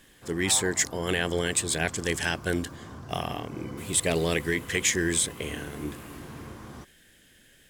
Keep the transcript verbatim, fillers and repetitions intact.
The research on avalanches after they've happened, um, he's got a lot of great pictures, and